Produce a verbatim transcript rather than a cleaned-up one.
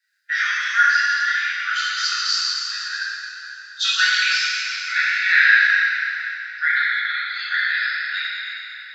It only works in three D versus some, something like that. So, like, basically, I had, bring up on my wall right now, like,